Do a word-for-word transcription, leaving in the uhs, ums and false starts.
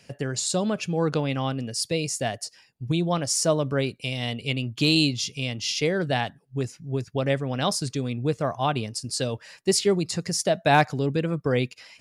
There is so much more going on in the space that we want to celebrate and, and engage and share that with, with what everyone else is doing with our audience. And so this year we took a step back, a little bit of a break,